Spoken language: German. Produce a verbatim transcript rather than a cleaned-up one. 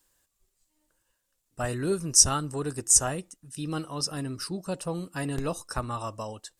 Bei Löwenzahn wurde gezeigt, wie man aus einem Schuhkarton eine Lochkamera baut.